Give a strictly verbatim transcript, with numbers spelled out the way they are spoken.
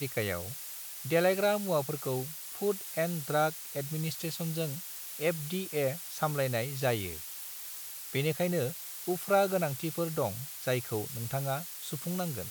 आफ्रीकायाव, देलायग्रा मुवाफोरखौ food and drug एडमिनिस्ट्रेशनजों (F D A) सामलायनाय जायो, बेनिखायनो उफ्रा गोनांथिफोर दं जायखौ नोंथाङा सुफुंनांगोन।